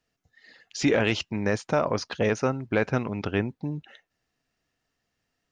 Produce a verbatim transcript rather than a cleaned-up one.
Sie errichten Nester aus Gräsern, Blättern und Rinden,